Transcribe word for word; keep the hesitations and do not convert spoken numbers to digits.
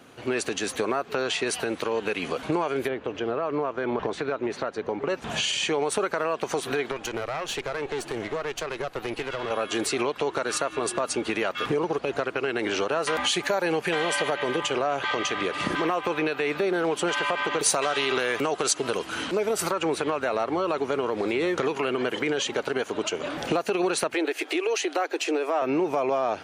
Nu este gestionată și este într-o derivă. Nu avem director general, nu avem Consiliu de Administrație complet și o măsură care a luat-o fostul director general și care încă este în vigoare e cea legată de închiderea unor agenții loto care se află în spații închiriate. E un lucru pe care pe noi ne îngrijorează și care, în opinia noastră, va conduce la concedieri. În altă ordine de idei, ne mulțumește faptul că salariile n-au crescut deloc. Noi vrem să tragem un semnal de alarmă la Guvernul României că lucrurile nu merg bine și că trebuie făcut ceva. La Târgu Mureș se aprinde fitilul și dacă cineva nu va lua